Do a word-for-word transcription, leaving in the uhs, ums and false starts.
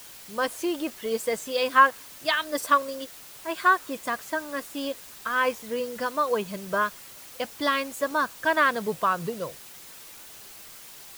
ꯃꯁꯤꯒꯤ ꯐ꯭ꯔꯤꯖ ꯑꯁꯤ ꯑꯩꯍꯥꯛ ꯌꯥꯝꯅ ꯁꯥꯎꯅꯤꯡꯢ꯫ ꯑꯩꯍꯥꯛꯀꯤ ꯆꯥꯛꯁꯪ ꯑꯁꯤ ꯑꯥꯏꯁ ꯔꯤꯡꯛ ꯑꯃ ꯑꯣꯏꯍꯟꯕ ꯑꯦꯄ꯭ꯂꯥꯏꯑꯦꯟꯁ ꯑꯃ ꯀꯅꯥꯅꯕꯨ ꯄꯥꯝꯗꯣꯏꯅꯣ?